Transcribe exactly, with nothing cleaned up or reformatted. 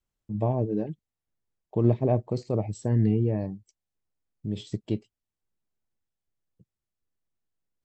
بعض ده كل حلقة بقصة بحسها إن هي مش سكتي.